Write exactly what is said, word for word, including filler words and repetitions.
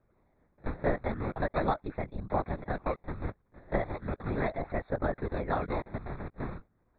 The law is an important effort, uh, not really accessible to the Lord.